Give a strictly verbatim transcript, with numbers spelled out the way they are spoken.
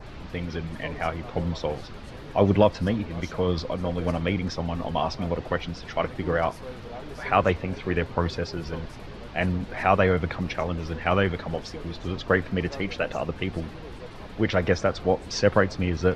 things and, and how he problem solves. I would love to meet him because I normally when I'm meeting someone, I'm asking a lot of questions to try to figure out how they think through their processes and and how they overcome challenges and how they overcome obstacles, because it's great for me to teach that to other people, which I guess that's what separates me, is that